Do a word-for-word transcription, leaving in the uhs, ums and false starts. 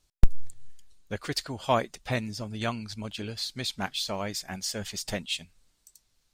The critical height depends on the Young's modulus, mismatch size, and surface tension.